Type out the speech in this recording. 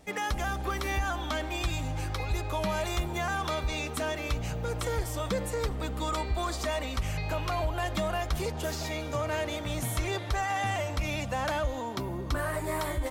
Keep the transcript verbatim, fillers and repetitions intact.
Daga kwenye amani kuliko walinyama vitani, mateso vitimbi kurupushani, kama unajora kichwa shingo na ni misipengi dharau.